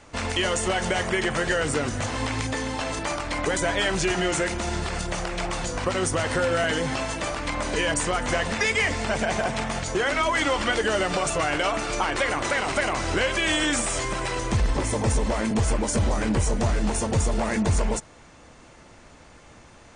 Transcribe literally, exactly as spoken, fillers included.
Yo, swag back biggie for girls them. Where's that A M G music? Produced by Curry Riley. Yeah, swag back biggie. You know we do for the girl them bust wine, no? Alright, take it on, take it on, take it on. Ladies! Bossa bossa wine, bossa bossa wine, bossa wine, bossa bossa wine, bossa bossa.